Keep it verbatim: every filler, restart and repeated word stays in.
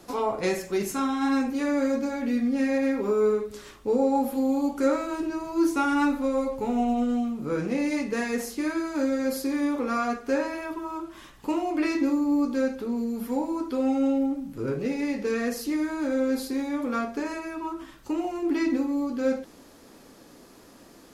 Oh, Esprit Saint, Dieu de lumière, ô vous que nous invoquons, venez des cieux sur la terre, comblez-nous de tous vos dons. Venez des cieux sur la terre, comblez-nous de